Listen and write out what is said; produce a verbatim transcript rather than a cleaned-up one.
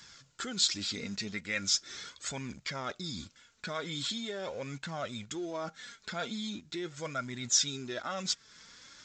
Künstliche Intelligenz von K I. K I hier und K I dort, K I der Wundermedizin der Arzt.